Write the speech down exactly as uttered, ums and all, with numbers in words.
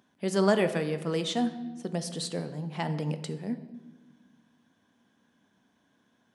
"Here's a letter for you, Felicia," said Mister Sterling, handing it to her.